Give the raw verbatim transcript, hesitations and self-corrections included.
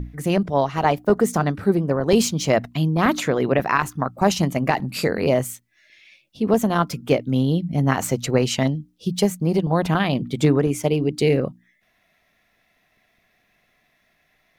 example, had I focused on improving the relationship, I naturally would have asked more questions and gotten curious. He wasn't out to get me in that situation. He just needed more time to do what he said he would do.